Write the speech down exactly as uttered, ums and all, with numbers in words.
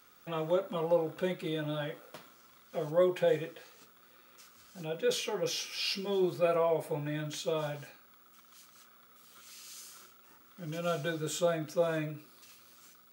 And I wet my little pinky and I, I rotate it. And I just sort of smooth that off on the inside. And then I do the same thing